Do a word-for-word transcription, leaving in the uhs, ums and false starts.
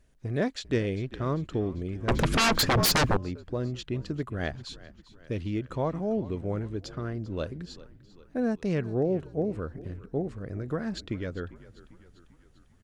The next day Tom told me that the fox had suddenly plunged into the grass, that he had caught hold of one of its hind legs, and that they had rolled over and over in the grass together.